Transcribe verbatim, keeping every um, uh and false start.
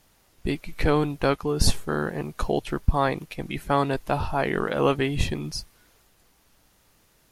Big cone Douglas fir and Coulter pine can be found at the higher elevations.